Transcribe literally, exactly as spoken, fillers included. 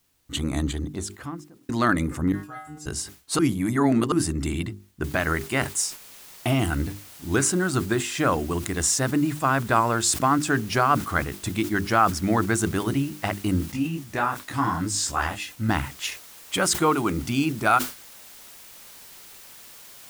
engine is constantly learning from your preferences, so you your own lose indeed, the better it gets. And listeners of this show will get a seventy-five dollars sponsored job credit to get your jobs more visibility at Indeed.com slash match. Just go to Indeed.